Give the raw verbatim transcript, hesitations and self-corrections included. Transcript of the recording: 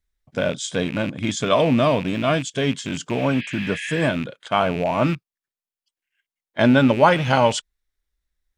that statement. He said, oh, no, the United States is going to defend Taiwan. And then the White House